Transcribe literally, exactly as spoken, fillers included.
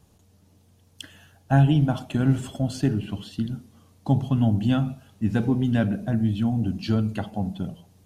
Harry Markel fronçait le sourcil, comprenant bien les abominables allusions de John Carpenter.